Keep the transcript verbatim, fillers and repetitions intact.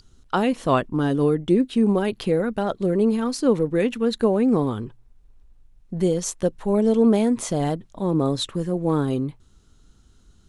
"I thought, my Lord Duke, you might care about learning how Silverbridge was going on." This the poor little man said, almost with a whine.